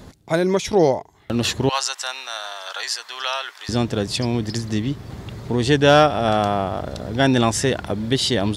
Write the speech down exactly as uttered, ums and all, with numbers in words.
عن المشروع. نشكر خاصة رئيس الدولة البريزيدنت تراديسيون إدريس ديبي. البروجي ده قاعد نلانسي باش